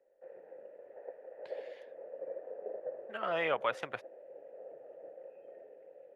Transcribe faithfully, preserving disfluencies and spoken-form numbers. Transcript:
No, digo, pues siempre